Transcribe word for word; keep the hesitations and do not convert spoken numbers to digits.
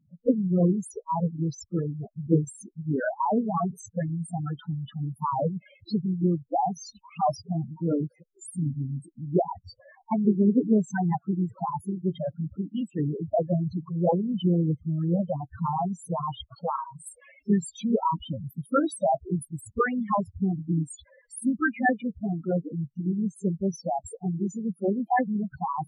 erase out of your spring this year. I want spring and summer twenty twenty-five to be your best houseplant growth seasons yet. And the way that you'll sign up for these classes, which are completely free, is by going to growingjoywithmaria.com slash class. There's two options. The first step is the Spring Houseplant Boost Supercharge Your Plant Growth in three simple steps. And this is a forty-five minute class